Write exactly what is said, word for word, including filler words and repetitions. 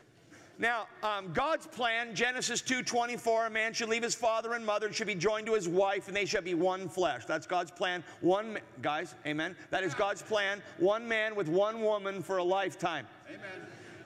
Now, um, God's plan, Genesis two twenty-four, a man should leave his father and mother and should be joined to his wife, and they shall be one flesh. That's God's plan. One, guys, amen? That is God's plan. One man with one woman for a lifetime. Amen.